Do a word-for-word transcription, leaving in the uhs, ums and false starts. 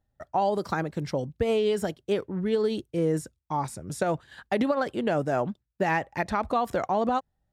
all the climate control bays. Like it really is awesome. So I do want to let you know though, that at Topgolf, they're all about